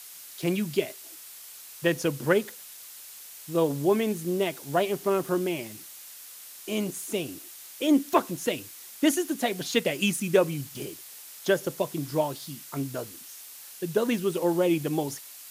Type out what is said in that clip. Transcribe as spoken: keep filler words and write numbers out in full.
can you get than to break the woman's neck right in front of her man? Insane. In fucking insane. This is the type of shit that E C W did just to fucking draw heat on Dudley's. The Dudleys was already the most